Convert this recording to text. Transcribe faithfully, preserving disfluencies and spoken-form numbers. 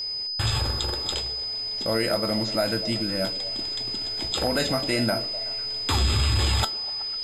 Sorry, aber da muss leider Deagle her. Oder ich mach den da.